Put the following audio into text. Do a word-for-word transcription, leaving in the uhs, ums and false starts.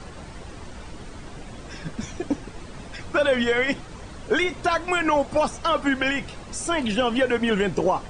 Tenez bien, oui. L'I T A C mené au poste en public cinq janvier deux mille vingt-trois.